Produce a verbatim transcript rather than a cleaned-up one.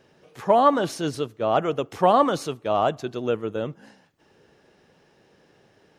promises of God, or the promise of God to deliver them,